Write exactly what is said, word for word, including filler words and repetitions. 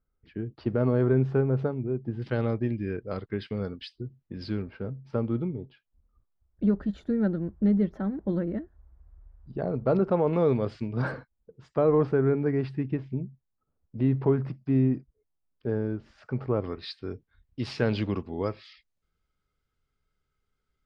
Şu- Ki ben o evreni sevmesem de dizi fena değil diye arkadaşım önermişti. İzliyorum şu an. Sen duydun mu hiç? Yok, hiç duymadım. Nedir tam olayı? Yani ben de tam anlamadım aslında. Star Wars evreninde geçtiği kesin. Bir politik bir e, sıkıntılar var işte. İsyancı grubu var.